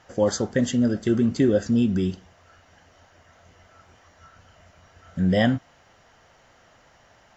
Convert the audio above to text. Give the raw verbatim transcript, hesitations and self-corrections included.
forceful pinching of the tubing too if need be. And then